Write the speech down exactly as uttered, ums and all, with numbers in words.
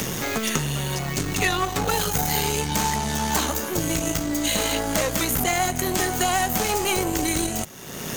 You will think of me every second of every minute.